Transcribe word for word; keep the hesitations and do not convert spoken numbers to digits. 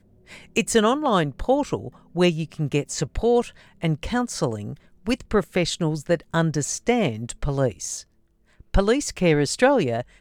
It's an online portal where you can get support and counselling with professionals that understand police. Police Care Australia